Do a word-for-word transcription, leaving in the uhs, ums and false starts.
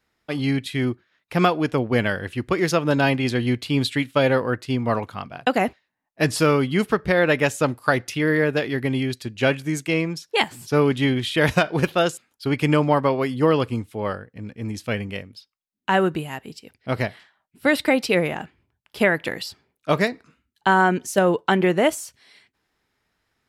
I want you to come out with a winner. If you put yourself in the nineties, are you Team Street Fighter or Team Mortal Kombat? Okay. And so you've prepared, I guess, some criteria that you're going to use to judge these games. Yes. So would you share that with us so we can know more about what you're looking for in, in these fighting games? I would be happy to. Okay. First criteria, characters. Okay. Um. So under this,